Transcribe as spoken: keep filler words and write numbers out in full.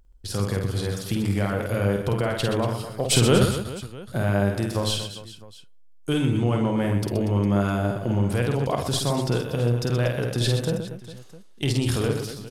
Ik ook hebben gezegd, Vingegaard, uh, Pogacar lag op zijn rug. Uh, dit was een mooi moment om hem, uh, om hem verder op achterstand te, uh, te, le- te zetten. Is niet gelukt.